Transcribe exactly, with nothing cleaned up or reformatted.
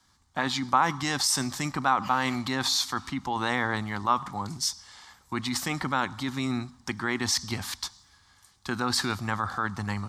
As you buy gifts and think about buying gifts for people there and your loved ones, would you think about giving the greatest gift to those who have never heard the name of